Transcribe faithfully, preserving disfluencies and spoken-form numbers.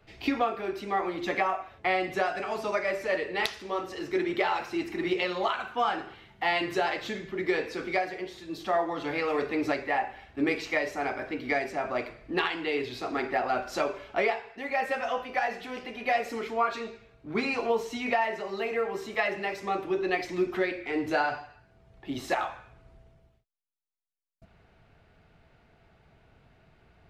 Coupon code T Mart when you check out. And uh, then also, like I said, next month is going to be Galaxy. It's going to be a lot of fun, and uh, it should be pretty good. So if you guys are interested in Star Wars or Halo or things like that, then make sure you guys sign up. I think you guys have like nine days or something like that left. So uh, yeah, there you guys have it. I hope you guys enjoyed. Thank you guys so much for watching. We will see you guys later. We'll see you guys next month with the next Loot Crate, and uh, peace out.